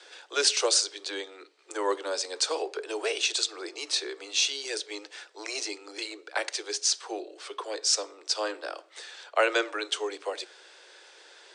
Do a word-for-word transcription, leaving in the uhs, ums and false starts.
Liz Truss has been doing no organising at all, but in a way she doesn't really need to. I mean, she has been leading the activists pool for quite some time now. I remember in Tory party